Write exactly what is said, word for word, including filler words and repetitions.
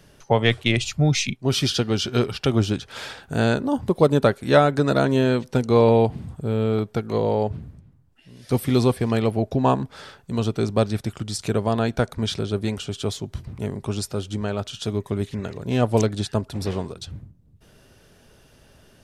człowiek jeść musi. Musisz czegoś, z czegoś żyć. No, dokładnie tak. Ja generalnie tego, tego, tą filozofię mailową kumam i może to jest bardziej w tych ludzi skierowana i tak myślę, że większość osób, nie wiem, korzysta z Gmaila czy czegokolwiek innego. Nie, ja wolę gdzieś tam tym zarządzać.